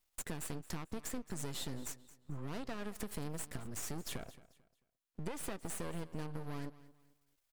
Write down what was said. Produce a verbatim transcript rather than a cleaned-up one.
discussing topics and positions right out of the famous Kama Sutra. This episode hit number one